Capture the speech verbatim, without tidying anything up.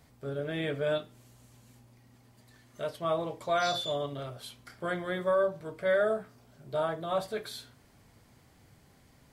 But in any event, that's my little class on uh, spring reverb repair and diagnostics.